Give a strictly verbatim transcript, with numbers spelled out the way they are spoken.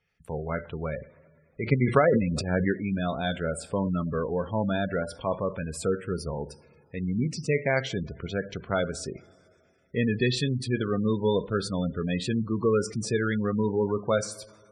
Full wiped away. It can be frightening to have your email address, phone number, or home address pop up in a search result, and you need to take action to protect your privacy. In addition to the removal of personal information, Google is considering removal requests